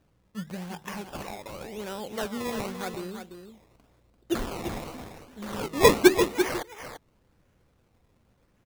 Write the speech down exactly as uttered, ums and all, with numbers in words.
that has auto, you know, like me and my hubby.